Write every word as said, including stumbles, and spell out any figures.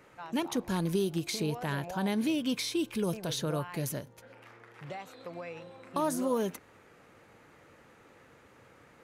Nem csupán végig sétált, hanem végig siklott a sorok között. Az volt